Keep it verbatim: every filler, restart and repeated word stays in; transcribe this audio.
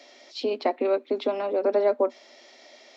চাকরি বাকরির জন্য যতটা যা করতে